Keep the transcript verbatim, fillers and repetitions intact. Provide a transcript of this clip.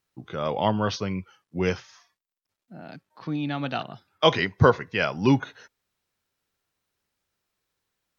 uh, arm wrestling with uh, Queen Amidala. Okay, perfect. Yeah, Luke.